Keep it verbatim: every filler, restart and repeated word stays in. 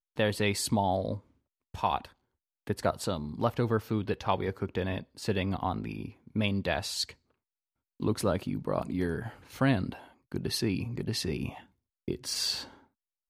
there's a small pot that's got some leftover food that Tawia cooked in it, sitting on the main desk. Looks like you brought your friend. Good to see, good to see. It's